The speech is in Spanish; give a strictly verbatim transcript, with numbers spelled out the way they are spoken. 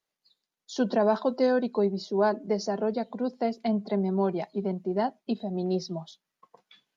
Su trabajo teórico y visual desarrolla cruces entre memoria, identidad y feminismos.